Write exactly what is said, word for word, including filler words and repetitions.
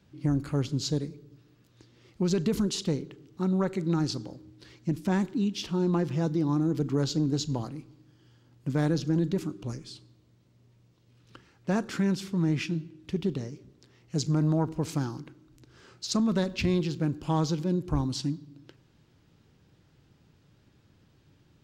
here in Carson City. It was a different state, unrecognizable. In fact, each time I've had the honor of addressing this body, Nevada's been a different place. That transformation to today has been more profound. Some of that change has been positive and promising.